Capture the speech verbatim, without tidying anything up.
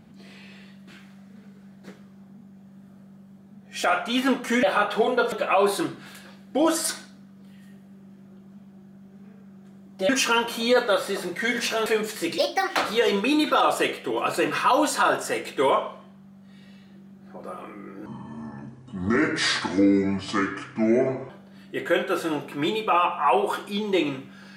Statt diesem Kühl, er hat hundert aus dem Bus. Der Kühlschrank hier, das ist ein Kühlschrank fünfzig Liter. Hier im Minibar-Sektor, also im Haushaltssektor, oder im Netzstromsektor. Ihr könnt das im Minibar auch in den